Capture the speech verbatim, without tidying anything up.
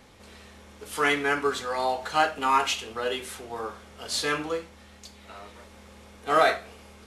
The frame members are all cut, notched, and ready for assembly. Alright,